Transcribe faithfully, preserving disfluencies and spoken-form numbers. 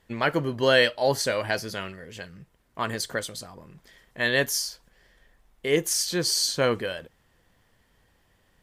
Michael Bublé also has his own version on his Christmas album. And it's it's just so good.